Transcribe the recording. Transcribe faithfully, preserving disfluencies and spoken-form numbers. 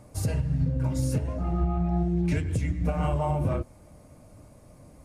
C'est quand c'est que tu pars en vacances.